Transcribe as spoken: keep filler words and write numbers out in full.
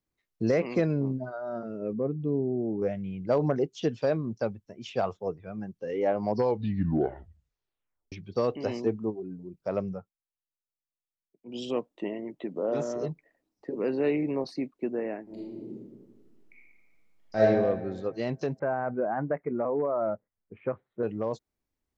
م- لكن م- آه، برضو يعني لو ما لقيتش الفهم انت بتناقيش فيه على الفاضي، فاهم انت يعني الموضوع بيجي لوحده، مش بتقعد م. تحسب له وال- والكلام ده. بالظبط، يعني بس بتبقى انت، بتبقى زي نصيب كده يعني. ايوه بالظبط، يعني انت انت عندك اللي هو الشخص اللي هو